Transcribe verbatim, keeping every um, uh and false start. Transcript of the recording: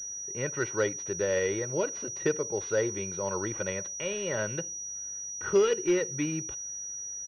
interest rates today, and what's the typical savings on a refinance, and could it be